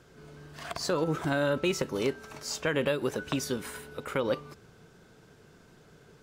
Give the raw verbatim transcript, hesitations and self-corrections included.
So, uh, basically, it started out with a piece of acrylic